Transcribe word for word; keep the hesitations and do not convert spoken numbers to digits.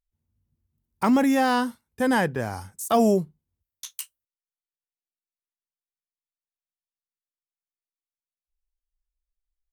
Amarya tana da tsawo.